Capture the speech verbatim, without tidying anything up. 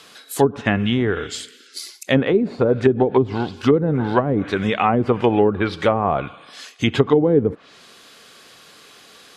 for ten years. And Asa did what was good and right in the eyes of the Lord his God. He took away the